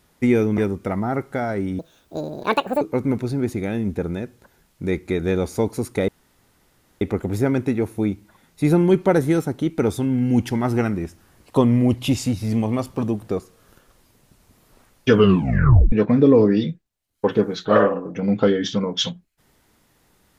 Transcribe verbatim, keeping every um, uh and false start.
de un día de otra marca y... y ahorita, justo... me puse a investigar en internet de que de los Oxxos que hay, porque precisamente yo fui. Sí, son muy parecidos aquí, pero son mucho más grandes, con muchísimos más productos. Yo, yo cuando lo vi, porque pues claro, yo nunca había visto un Oxxo.